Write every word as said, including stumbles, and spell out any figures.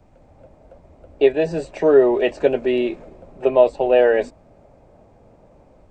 If this is true, it's going to be the most hilarious